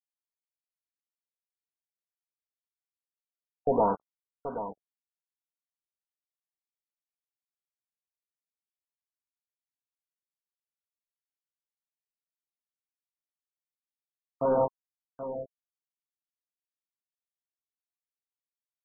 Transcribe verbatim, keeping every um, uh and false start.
طبعا طبعا اه اه